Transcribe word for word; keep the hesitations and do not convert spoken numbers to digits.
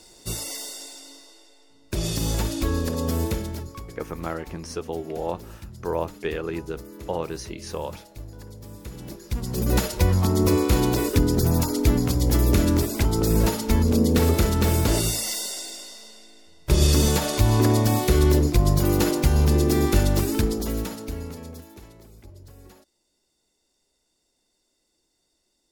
Of American Civil War brought Bailey the orders he sought.